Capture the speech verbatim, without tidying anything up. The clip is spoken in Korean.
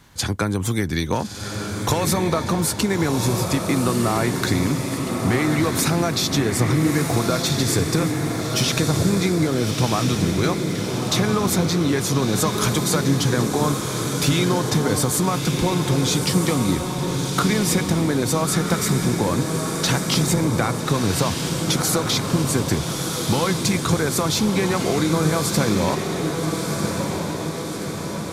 잠깐 좀 소개해드리고, 거성닷컴 스킨의 명수에서 딥인 더 나이트 크림, 매일 유업 상하 치즈에서 한입의 고다 치즈 세트, 주식회사 홍진경에서 더 만두 드리고요, 첼로 사진 예술원에서 가족사진 촬영권, 디노탭에서 스마트폰 동시 충전기, 크린 세탁맨에서 세탁 상품권, 자취생닷컴에서 즉석식품 세트, 멀티컬에서 신개념 올인원 헤어스타일러,